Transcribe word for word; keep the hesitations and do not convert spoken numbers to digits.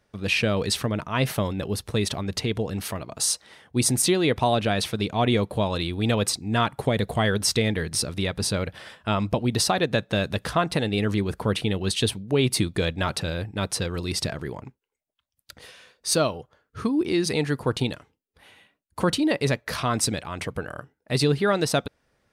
of the show is from an iPhone that was placed on the table in front of us. We sincerely apologize for the audio quality. We know it's not quite acquired standards of the episode, um, but we decided that the the content in the interview with Cortina was just way too good not to not to release to everyone. So, who is Andrew Cortina? Cortina is a consummate entrepreneur. As you'll hear on this episode,